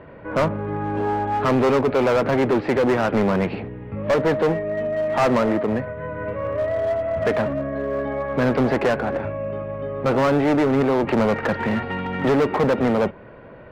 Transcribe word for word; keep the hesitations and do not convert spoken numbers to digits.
हाँ, हम दोनों को तो लगा था कि तुलसी का भी हार नहीं मानेगी, और फिर तुम हार मान ली तुमने। बेटा, मैंने तुमसे क्या कहा था, भगवान जी भी उन्हीं लोगों की मदद करते हैं जो लोग खुद अपनी मदद